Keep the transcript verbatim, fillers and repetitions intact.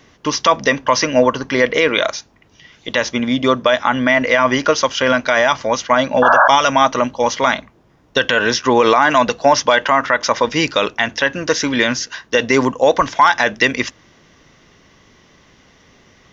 to stop them crossing over to the cleared areas. It has been videoed by unmanned air vehicles of Sri Lanka Air Force flying over the Palamathalam coastline. The terrorists drew a line on the coast by tow tracks of a vehicle and threatened the civilians that they would open fire at them if